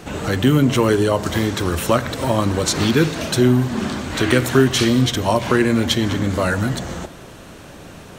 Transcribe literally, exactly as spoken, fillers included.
I do enjoy the opportunity to reflect on what's needed to, to get through change, to operate in a changing environment.